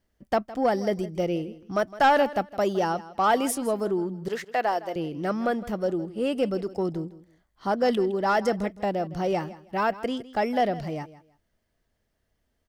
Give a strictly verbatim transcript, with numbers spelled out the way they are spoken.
ತಪ್ಪು ಅಲ್ಲದಿದ್ದರೆ ಮತ್ತಾರ ತಪ್ಪಯ್ಯ, ಪಾಲಿಸುವವರು ದೃಷ್ಟರಾದರೆ ನಮ್ಮಂಥವರು ಹೇಗೆ ಬದುಕೋದು? ಹಗಲು ರಾಜಭಟ್ಟರ ಭಯ, ರಾತ್ರಿ ಕಳ್ಳರ ಭಯ.